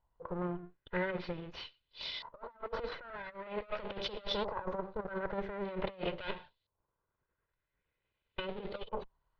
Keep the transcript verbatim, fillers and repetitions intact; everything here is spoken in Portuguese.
Ai, gente. Ó, deixa eu te falar, né? Ele também chega aqui em casa, eu tô dando atençãozinha pra ele, tá? Ele tem